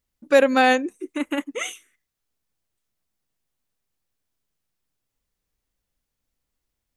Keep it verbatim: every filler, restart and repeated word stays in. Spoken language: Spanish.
Superman.